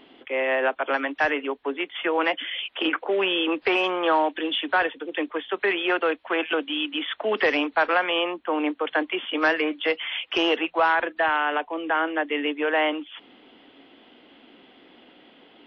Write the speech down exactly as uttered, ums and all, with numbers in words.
che è la parlamentare di opposizione, che il cui impegno principale, soprattutto in questo periodo, è quello di discutere in Parlamento un'importantissima legge che riguarda la condanna delle violenze